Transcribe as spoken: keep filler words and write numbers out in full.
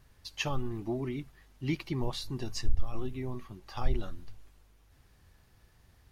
Chonburi liegt im Osten der Zentralregion von Thailand.